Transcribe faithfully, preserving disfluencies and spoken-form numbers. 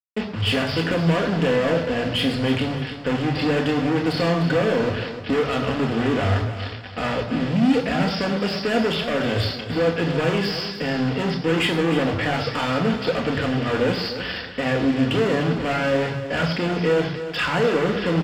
Jessica Martindale, and she's making the U T I debut with the song Go here on Under the Radar. Uh, we asked some established artists what advice and inspiration they were going to pass on to up-and-coming artists, and we begin by asking if Tyler from